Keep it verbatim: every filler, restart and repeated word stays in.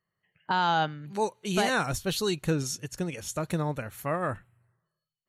Um, well, yeah, but, especially because it's going to get stuck in all their fur.